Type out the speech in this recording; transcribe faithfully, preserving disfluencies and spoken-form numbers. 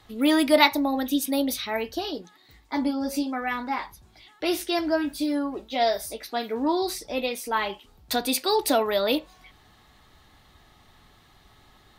really good at the moment. His name is Harry Kane, and build a team around that. Basically, I'm going to just explain the rules. It is like Tottisculto, really.